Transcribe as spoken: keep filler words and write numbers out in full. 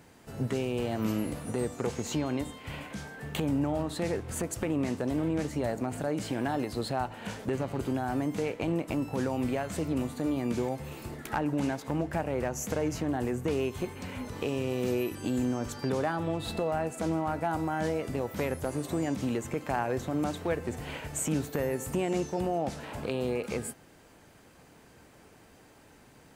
de, de profesiones que no se, se experimentan en universidades más tradicionales. O sea, desafortunadamente en, en Colombia seguimos teniendo algunas como carreras tradicionales de eje eh, y no exploramos toda esta nueva gama de, de ofertas estudiantiles que cada vez son más fuertes. Si ustedes tienen como eh,